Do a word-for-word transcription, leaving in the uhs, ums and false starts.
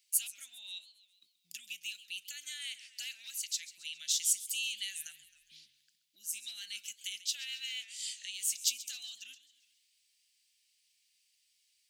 Zapravo, drugi dio pitanja je taj osjećaj koji imaš. Jesi ti, ne znam, uzimala neke tečajeve, jesi čitala o